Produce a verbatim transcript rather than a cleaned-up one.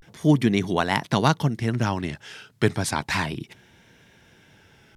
พูดอยู่ในหัวแล้วแต่ว่าคอนเทนต์เราเนี่ยเป็นภาษาไทย